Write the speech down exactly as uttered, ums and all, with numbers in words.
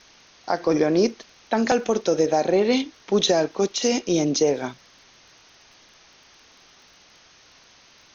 Acollonit, tanca el portó de darrere, puja al cotxe i engega.